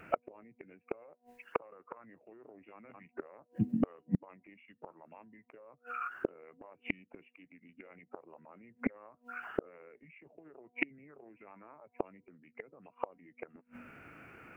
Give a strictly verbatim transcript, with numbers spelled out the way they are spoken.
اتوانی تنستا کارەکانی خۆی ڕۆژانە بیکە بانکێشی پەرلەمان بیکە باسی تشکیلی لیجانی پەرلەمانی بکە ئیشی خۆی ڕۆتینی ڕۆژانە ئەتوانیتن بیکە دەمە خاڵیەکەم